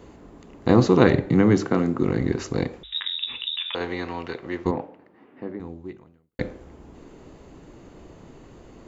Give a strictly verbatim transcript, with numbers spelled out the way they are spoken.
And also like, in a way it's kind of good, I guess, like diving and all that without having a weight on your back.